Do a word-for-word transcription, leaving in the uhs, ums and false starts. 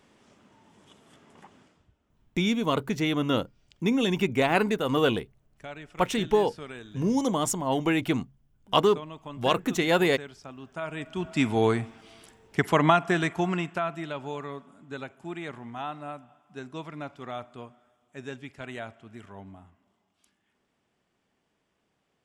T V work ചെയ്യുമെന്ന് നിങ്ങൾ എനിക്ക് ഗ്യാരണ്ടി തന്നതല്ലേ, പക്ഷെ ഇപ്പോ മൂന്ന് മാസം ആവുമ്പോഴേക്കും അത് work ചെയ്യാതെയായി. Che formate le comunità di lavoro della Curia Romana, del Governatorato e del Vicariato di Roma.